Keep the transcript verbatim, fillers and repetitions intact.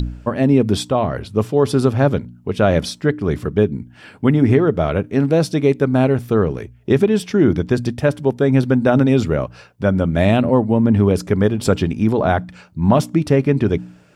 or any of the stars, the forces of heaven, which I have strictly forbidden. When you hear about it, investigate the matter thoroughly. If it is true that this detestable thing has been done in Israel, then the man or woman who has committed such an evil act must be taken to the